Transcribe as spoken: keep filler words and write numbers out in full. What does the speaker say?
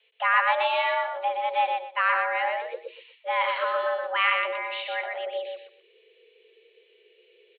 Gavinu visited Barrows, the home of Wagner, shortly before.